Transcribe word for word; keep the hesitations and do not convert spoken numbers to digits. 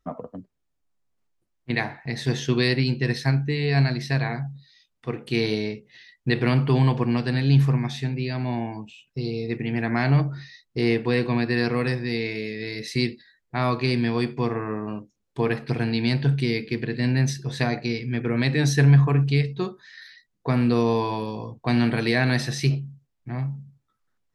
por ejemplo. Mira, eso es súper interesante analizar, ¿ah? Porque de pronto uno por no tener la información, digamos, eh, de primera mano, eh, puede cometer errores de, de decir, ah, ok, me voy por, por estos rendimientos que, que pretenden, o sea, que me prometen ser mejor que esto, cuando, cuando en realidad no es así, ¿no?